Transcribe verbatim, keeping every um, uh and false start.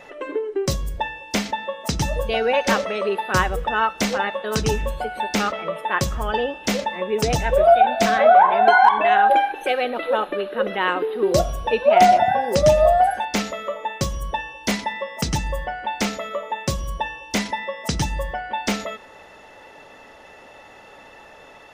They wake up maybe five o'clock, five thirty, six o'clock and start calling. And we wake up at the same time and then we come down. seven o'clock we come down to prepare the food.